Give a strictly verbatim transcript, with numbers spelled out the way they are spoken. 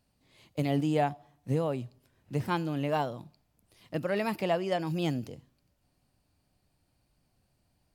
en el día de hoy, dejando un legado. El problema es que la vida nos miente.